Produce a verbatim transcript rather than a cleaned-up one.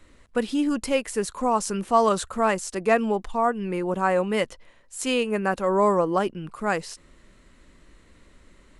But he who takes his cross and follows Christ again will pardon me what I omit, seeing in that aurora lighten Christ.